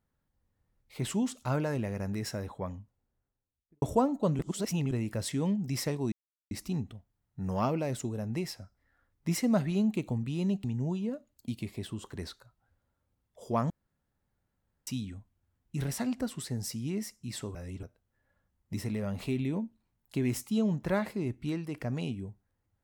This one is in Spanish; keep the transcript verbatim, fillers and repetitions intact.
Jesús habla de la grandeza de Juan. Pero Juan, cuando usa su predicación, dice algo distinto. No habla de su grandeza. Dice más bien que conviene que disminuya y que Jesús crezca. Juan es sencillo y resalta su sencillez y su verdad. Dice el Evangelio que vestía un traje de piel de camello